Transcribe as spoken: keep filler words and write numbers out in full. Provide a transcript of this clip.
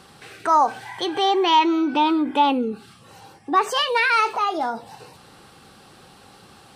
Ko, itinen, den, den. Basi na tayo.